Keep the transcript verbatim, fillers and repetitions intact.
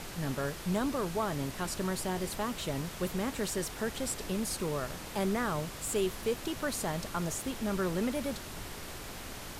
Number, number one in customer satisfaction with mattresses purchased in-store. And now, save fifty percent on the Sleep Number limited edition.